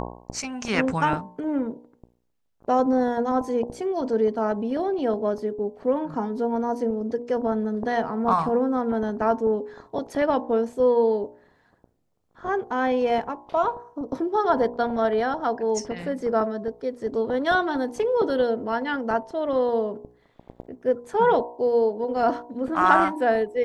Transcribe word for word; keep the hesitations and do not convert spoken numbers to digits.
신기해 보면. 뭔가, 음, 나는 아직 친구들이 다 미혼이어가지고 그런 감정은 아직 못 느껴봤는데 아마 어, 결혼하면은 나도, 어, 제가 벌써 한 아이의 아빠? 엄마가 됐단 말이야? 하고 그치. 격세지감을 느낄지도. 왜냐하면은 친구들은 마냥 나처럼 그 철없고 뭔가 무슨 아, 말인지 알지?